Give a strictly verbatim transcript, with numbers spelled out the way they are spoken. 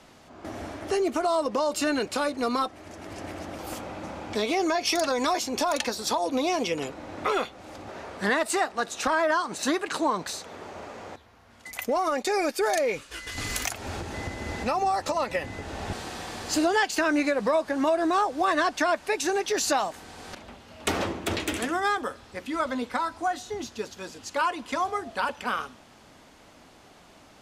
Then you put all the bolts in and tighten them up. And again, make sure they're nice and tight because it's holding the engine in. And that's it. Let's try it out and see if it clunks. One, two, three. No more clunking. So the next time you get a broken motor mount, why not try fixing it yourself? And remember, if you have any car questions, just visit Scotty Kilmer dot com.